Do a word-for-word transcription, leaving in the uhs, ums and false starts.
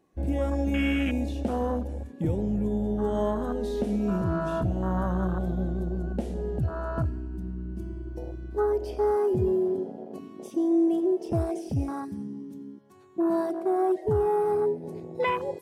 片离愁涌入我心上，我车于清明家乡，我的眼泪